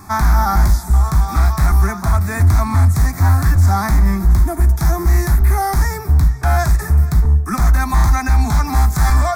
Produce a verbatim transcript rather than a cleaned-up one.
Not everybody come and take all the time. No, it can be a crime. Blow them on and them one more time.